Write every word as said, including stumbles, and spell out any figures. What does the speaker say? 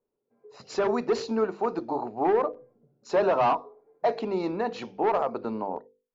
tettawi-d asnulfu deg ugbur d talɣa akken yenna Ǧebur Ɛebdennur.